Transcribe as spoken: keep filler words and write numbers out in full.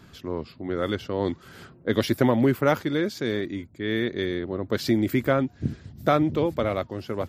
Los humedales son ecosistemas muy frágiles eh, y que, eh, bueno, pues significan tanto para la conservación